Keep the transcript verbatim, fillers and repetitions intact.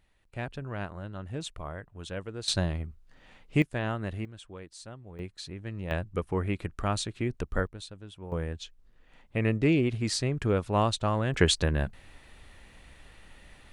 Captain Ratlin, on his part, was ever the same. He found that he must wait some weeks, even yet, before he could prosecute the purpose of his voyage. And indeed, he seemed to have lost all interest in it.